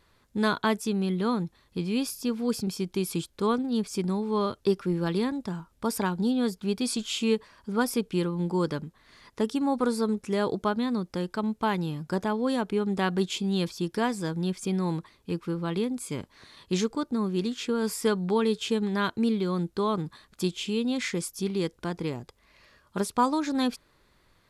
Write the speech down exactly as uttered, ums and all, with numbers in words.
на один миллион двести восемьдесят тысяч тонн нефтяного эквивалента по сравнению с две тысячи двадцать первым годом. Таким образом, для упомянутой компании годовой объем добычи нефти и газа в нефтяном эквиваленте ежегодно увеличивался более чем на миллион тонн в течение шести лет подряд. Расположенная в